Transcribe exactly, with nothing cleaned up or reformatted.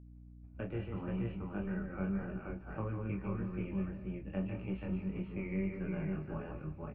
Additionally, under President, colored people received education experiences and employment.